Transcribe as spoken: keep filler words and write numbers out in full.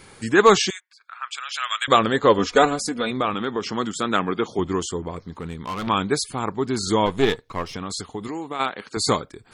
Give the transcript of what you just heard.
دیده باشید. همچنان شنونده برنامه کاوشگر هستید و این برنامه با شما دوستان در مورد خودرو صحبت می‌کنیم. آقای مهندس فربد زاوه، کارشناس خودرو و اقتصاد.